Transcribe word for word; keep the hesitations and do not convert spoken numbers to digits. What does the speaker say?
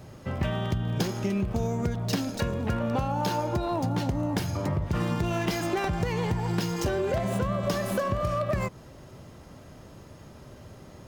Looking forward to tomorrow, but it's not there to miss someone so